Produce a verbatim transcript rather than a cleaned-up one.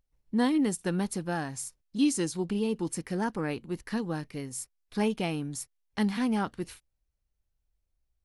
Known as the metaverse, users will be able to collaborate with co-workers, play games, and hang out with friends.